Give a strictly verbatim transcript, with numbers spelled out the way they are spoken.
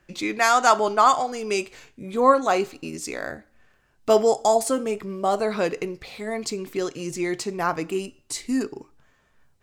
you now that will not only make your life easier, but will also make motherhood and parenting feel easier to navigate too.